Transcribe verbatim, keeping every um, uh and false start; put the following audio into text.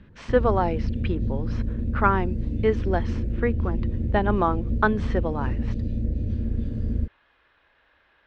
civilized peoples, crime is less frequent than among uncivilized.